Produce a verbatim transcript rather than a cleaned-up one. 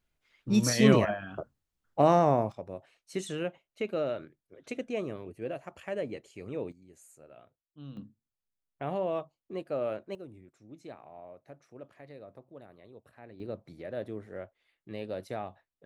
一没七年有哎。哦，好吧。其实这个这个电影我觉得他拍的也挺有意思的。嗯。然后那个那个女主角，她除了拍这个，她过两年又拍了一个别的，就是那个叫